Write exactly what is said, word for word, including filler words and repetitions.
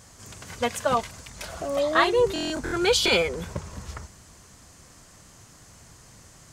Let's go. I didn't give you permission.